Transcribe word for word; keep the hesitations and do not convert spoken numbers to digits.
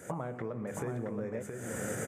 ആയിട്ടുള്ള മെസ്സേജ് വന്നു കഴിഞ്ഞാൽ